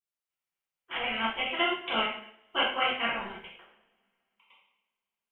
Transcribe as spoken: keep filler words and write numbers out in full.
Además de traductor, fue poeta romántico.